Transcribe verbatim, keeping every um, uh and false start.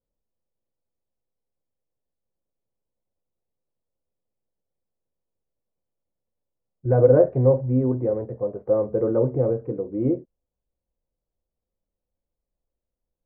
La verdad es que no vi últimamente cuánto estaban, pero la última vez que lo vi,